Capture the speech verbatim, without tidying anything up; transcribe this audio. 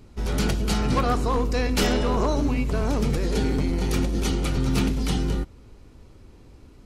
Corazón tenía yo muy grande.